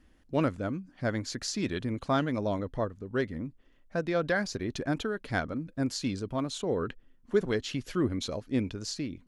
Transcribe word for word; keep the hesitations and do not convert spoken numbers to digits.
One of them, having succeeded in climbing along a part of the rigging, had the audacity to enter a cabin and seize upon a sword, with which he threw himself into the sea.